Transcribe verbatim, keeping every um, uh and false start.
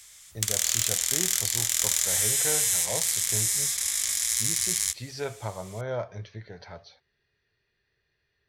In der Psychiatrie versucht Doktor Henkel herauszufinden, wie sich diese Paranoia entwickelt hat.